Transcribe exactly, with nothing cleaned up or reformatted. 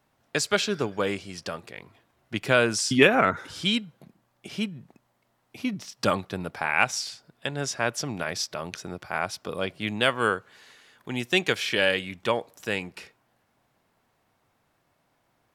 especially the way he's dunking, because yeah, he he he's dunked in the past and has had some nice dunks in the past, but like you never, when you think of Shai, you don't think